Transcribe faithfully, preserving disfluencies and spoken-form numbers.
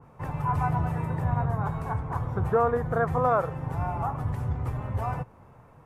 Apa nama youtube-nya? Sejoli Traveler.